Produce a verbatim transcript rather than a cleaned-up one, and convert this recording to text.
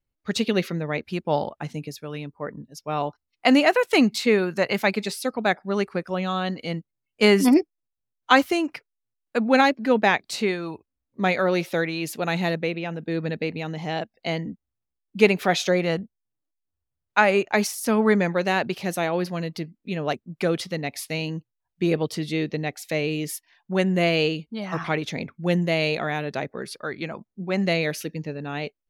particularly from the right people, I think is really important as well. And the other thing too, that if I could just circle back really quickly on, and is mm-hmm. I think when I go back to my early thirties, when I had a baby on the boob and a baby on the hip and getting frustrated, I I so remember that because I always wanted to, you know, like go to the next thing, be able to do the next phase when they yeah. are potty trained, when they are out of diapers, or, you know, when they are sleeping through the night.